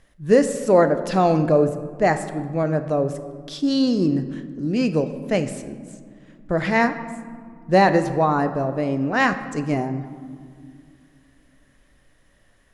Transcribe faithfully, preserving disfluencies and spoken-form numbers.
This sort of tone goes best with one of those keen, legal faces. Perhaps that is why Belvane laughed again.